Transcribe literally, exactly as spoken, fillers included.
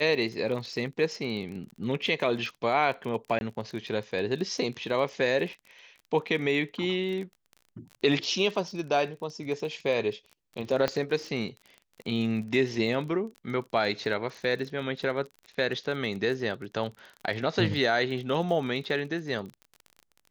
férias eram sempre assim. Não tinha aquela desculpa, ah, que meu pai não conseguiu tirar férias. Ele sempre tirava férias, porque meio que ele tinha facilidade em conseguir essas férias. Então era sempre assim. Em dezembro, meu pai tirava férias e minha mãe tirava férias também, em dezembro. Então, as nossas Uhum. viagens normalmente eram em dezembro.